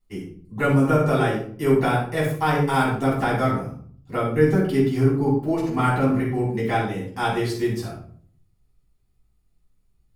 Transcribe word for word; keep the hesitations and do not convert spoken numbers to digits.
ब्रह्मदत्तलाई एउटा एफआइआर दर्ता गर्न र मृतक केटीहरूको पोस्टमार्टम रिपोर्ट निकाल्ने आदेश दिन्छ।